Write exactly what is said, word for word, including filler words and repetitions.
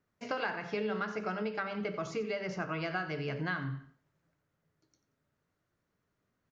esto la región lo más económicamente posible desarrollada de Vietnam.